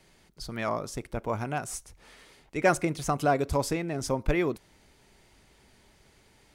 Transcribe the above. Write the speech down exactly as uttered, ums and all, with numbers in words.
som jag siktar på härnäst. Det är ganska intressant läge att ta sig in i en sån period.